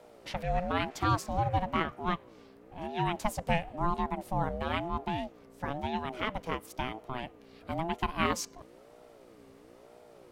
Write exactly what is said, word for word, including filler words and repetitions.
If you would mind, tell us a little bit about what you anticipate World Urban Forum nine will be from the U N Habitat standpoint, and then we can ask